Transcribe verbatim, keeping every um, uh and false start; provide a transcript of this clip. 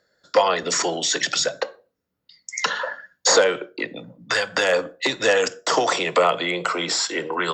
by the full six percent. So they're, they're, they're talking about the increase in real